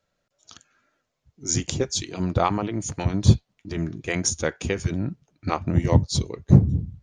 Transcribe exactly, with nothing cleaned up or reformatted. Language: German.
Sie kehrt zu ihrem damaligen Freund, dem Gangster Kevin, nach New York zurück.